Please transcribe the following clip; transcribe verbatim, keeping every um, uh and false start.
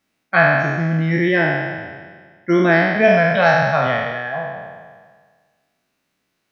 อ่านหนังสือพิมพ์วันนี้หรือยังรู้มั้ยเรื่องนั้นกลายเป็นข่าวใหญ่ไปแล้ว